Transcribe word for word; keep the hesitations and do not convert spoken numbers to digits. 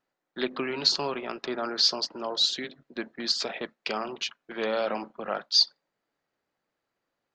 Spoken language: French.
Les collines sont orientées dans le sens nord-sud depuis Sahebganj vers Rampurhat.